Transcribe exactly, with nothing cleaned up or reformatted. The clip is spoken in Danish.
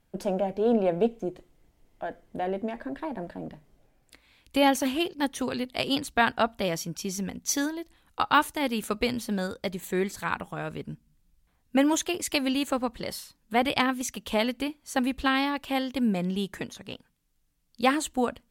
Jeg tænker, at det egentlig er vigtigt at være lidt mere konkret omkring det. Det er altså helt naturligt, at ens børn opdager sin tissemand tidligt, og ofte er det i forbindelse med, at det føles rart at røre ved den. Men måske skal vi lige få på plads, hvad det er, vi skal kalde det, som vi plejer at kalde det mandlige kønsorgan. Jeg har spurgt